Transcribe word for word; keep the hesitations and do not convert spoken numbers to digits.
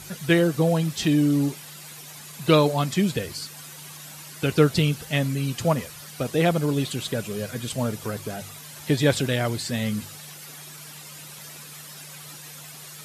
they're going to go on Tuesdays, the thirteenth and the twentieth. But they haven't released their schedule yet. I just wanted to correct that because yesterday I was saying